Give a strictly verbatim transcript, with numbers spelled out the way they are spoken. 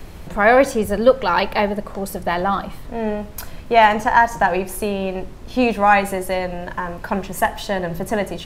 priorities look like over the course of their life. Mm. Yeah, and to add to that, we've seen huge rises in um, contraception and fertility